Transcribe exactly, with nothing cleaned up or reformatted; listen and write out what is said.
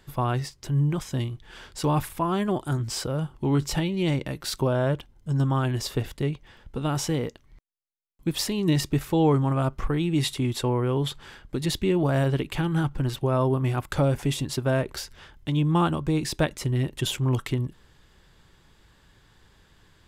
to nothing. So our final answer will retain the eight x squared and the minus fifty, but that's it. We've seen this before in one of our previous tutorials, but just be aware that it can happen as well when we have coefficients of x, and you might not be expecting it just from looking.